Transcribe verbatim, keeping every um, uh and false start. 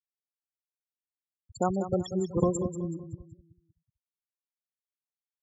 Самые большие угрозы